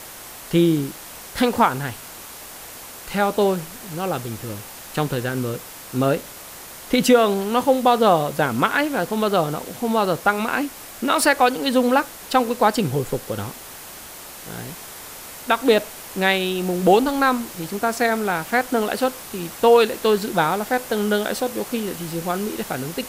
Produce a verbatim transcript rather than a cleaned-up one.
thì thanh khoản này theo tôi nó là bình thường trong thời gian mới mới. Thị trường nó không bao giờ giảm mãi và không bao giờ nó cũng không bao giờ tăng mãi. Nó sẽ có những cái rung lắc trong cái quá trình hồi phục của nó. Đấy. Đặc biệt ngày mùng bốn tháng năm thì chúng ta xem là Fed nâng lãi suất, thì tôi lại tôi dự báo là Fed nâng lãi suất có khi thị trường chứng khoán Mỹ để phản ứng tích